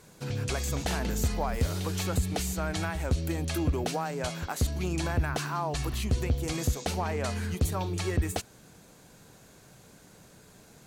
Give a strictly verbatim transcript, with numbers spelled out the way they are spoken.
like some kind of squire. But trust me son, I have been through the wire. I scream and I howl, but you thinking it's a choir. You tell me it is